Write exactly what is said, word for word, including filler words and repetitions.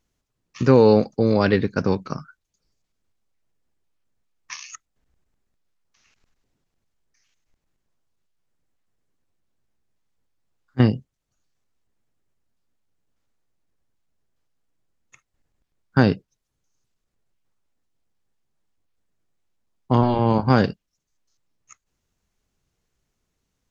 どう思われるかどうか。はい。はい。ああ、はい。